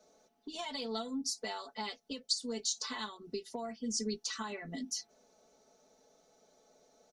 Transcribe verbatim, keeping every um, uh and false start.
He had a loan spell at Ipswich Town before his retirement.